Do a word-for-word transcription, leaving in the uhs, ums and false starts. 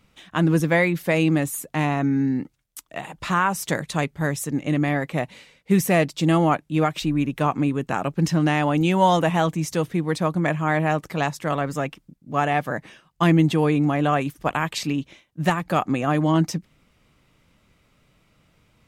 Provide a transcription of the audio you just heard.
And there was a very famous um, uh, pastor type person in America who said, do you know what, you actually really got me with that. Up until now, I knew all the healthy stuff. People were talking about heart health, cholesterol. I was like, whatever, I'm enjoying my life. But actually, that got me. I want to